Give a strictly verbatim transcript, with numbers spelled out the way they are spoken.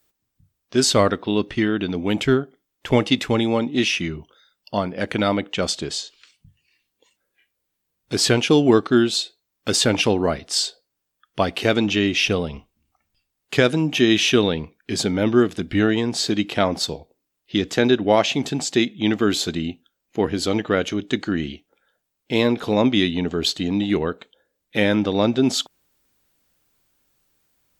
This article appeared in the winter twenty twenty-one issue on economic justice. Essential Workers, Essential Rights by Kevin J. Schilling. Kevin J. Schilling is a member of the Burien City Council. He attended Washington State University for his undergraduate degree and Columbia University in New York and the London School